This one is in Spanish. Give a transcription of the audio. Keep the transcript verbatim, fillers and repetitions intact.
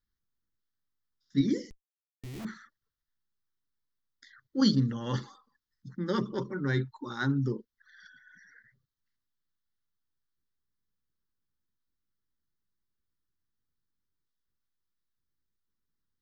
¿Sí? Uy, no, no, no hay cuándo.